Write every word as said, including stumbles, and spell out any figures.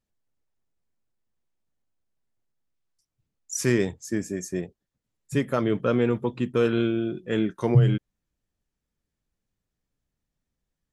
Sí, sí, sí, sí. Sí, cambió también un poquito el, el, como el,